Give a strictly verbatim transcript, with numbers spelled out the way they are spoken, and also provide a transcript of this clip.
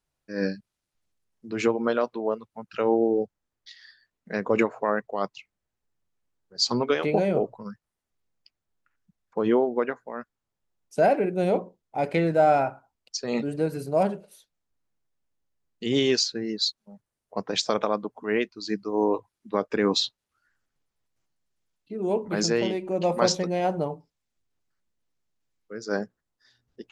é, do jogo melhor do ano contra o é, God of War quatro. Mas só não ganhou Quem por ganhou? pouco, né? Foi o God of War. Sério? Ele ganhou? Aquele da Sim, dos deuses nórdicos? isso, isso. Conta a história lá do Kratos e do, do Atreus. Que louco, bicho. Eu Mas não aí, sabia que o God of War mas, tinha ganhado, não. pois é. E